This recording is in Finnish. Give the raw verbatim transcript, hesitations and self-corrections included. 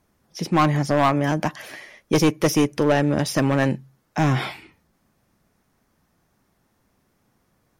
Siis mä oon ihan samaa mieltä. Ja sitten siitä tulee myös semmoinen... Äh,